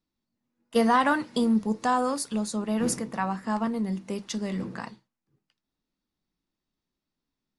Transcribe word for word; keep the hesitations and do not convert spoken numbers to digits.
Quedaron imputados los obreros que trabajaban en el techo del local.